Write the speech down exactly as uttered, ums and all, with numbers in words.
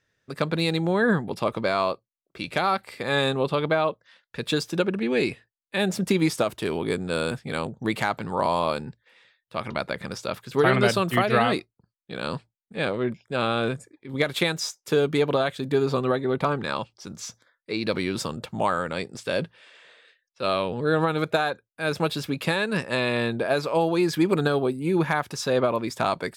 the company anymore. We'll talk about Peacock, and we'll talk about pitches to W W E and some T V stuff too. We'll get into, you know, recapping Raw and talking about that kind of stuff because we're talking doing this on Friday drop. night. You know, yeah, we're uh, we got a chance to be able to actually do this on the regular time now since A E W is on tomorrow night instead. So we're gonna run with that as much as we can, and as always, we want to know what you have to say about all these topics.